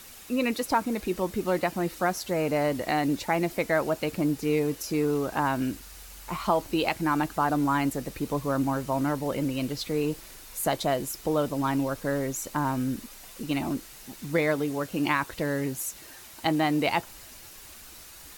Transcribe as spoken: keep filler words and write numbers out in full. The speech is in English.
you know, just talking to people, people are definitely frustrated and trying to figure out what they can do to um, help the economic bottom lines of the people who are more vulnerable in the industry, such as below the line workers, um, you know, rarely working actors, and then the